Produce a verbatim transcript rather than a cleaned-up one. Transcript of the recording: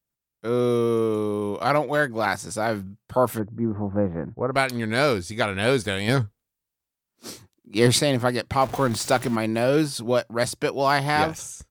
Ooh, I don't wear glasses. I have perfect, beautiful vision. What about in your nose? You got a nose, don't you? You're saying if I get popcorn stuck in my nose, what respite will I have? Yes.